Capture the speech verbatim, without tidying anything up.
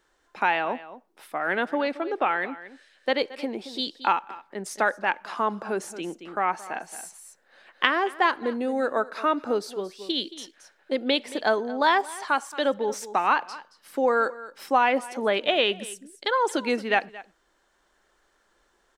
pile far enough away from the barn that it can heat up and start that composting process. As that manure or compost will heat, it makes it a less hospitable spot for flies to lay eggs, and also gives you that